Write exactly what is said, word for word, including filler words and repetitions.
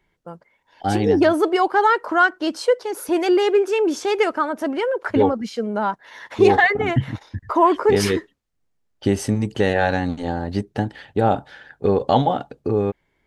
Çünkü Aynen. yazı bir o kadar kurak geçiyor ki sinirleyebileceğim bir şey de yok. Anlatabiliyor muyum klima Yok. dışında? Yok. Yani korkunç. Evet. Kesinlikle Yaren ya cidden. Ya e, ama